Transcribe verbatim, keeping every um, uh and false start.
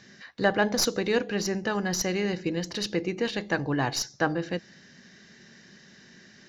La planta superior presenta una sèrie de finestres petites rectangulars, també fetes